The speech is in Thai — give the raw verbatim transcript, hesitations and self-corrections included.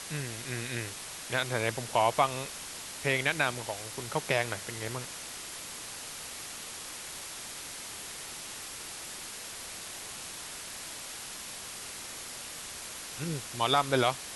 อืมอืมอืมนะไหนๆผมขอฟังเพลงแนะนำของคุณข้าวแกงหน่อยเป็นไงบ้างอืมหมอลำเลยเหรอ